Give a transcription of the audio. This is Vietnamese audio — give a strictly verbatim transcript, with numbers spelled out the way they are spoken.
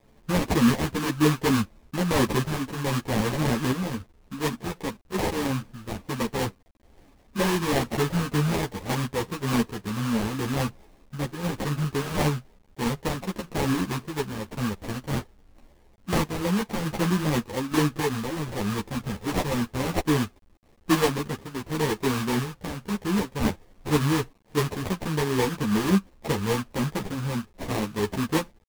Ngoại trưởng Mỹ Antony Blinken bắt đầu chuyến thăm Trung Đông kéo dài bốn ngày, gồm Ai Cập, Israel và Singapore. Đây là chuyến thăm thứ hai của ông tới khu vực này kể từ năm ngoái đến nay, và cũng là chuyến thăm thứ hai của quan chức cấp cao Mỹ đến khu vực này trong một tháng qua. Điều đáng lớn nhất trong chuyến đi này của ông Blinken đó là giảm nhiệt căng thẳng Israel-Palestine. Tuy nhiên, đối với sự bị thay đổi cùng với những cam kết thiếu hiệu quả, dường như khiến chính sách Trung Đông lớn của Mỹ trở nên cứng rắn hơn so với Trung Quốc.